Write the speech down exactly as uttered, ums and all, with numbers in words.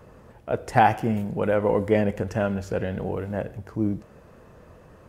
attacking whatever organic contaminants that are in the water, and that includes